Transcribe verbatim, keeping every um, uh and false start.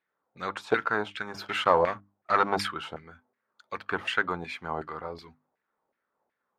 Nauczycielka jeszcze nie słyszała, ale my słyszymy. Od pierwszego nieśmiałego razu.